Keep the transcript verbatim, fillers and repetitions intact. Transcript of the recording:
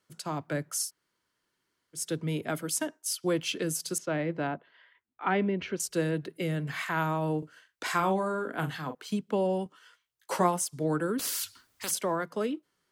topics interested me ever since, which is to say that I'm interested in how power and how people cross borders historically.